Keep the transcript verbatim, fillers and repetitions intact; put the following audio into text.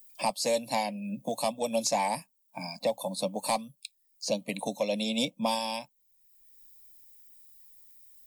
รับเชิญท่านผู้คำอ้วนนนสาอ่าเจ้าของสวนผู้คำซึ่งเป็นคู่กรณีนี้มา